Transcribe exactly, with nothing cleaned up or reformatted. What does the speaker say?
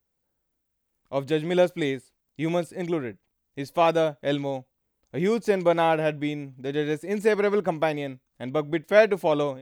of Judge Miller's plays, humans included. His father, Elmo, a huge Saint Bernard, had been the judge's inseparable companion, and Buck bid fair to follow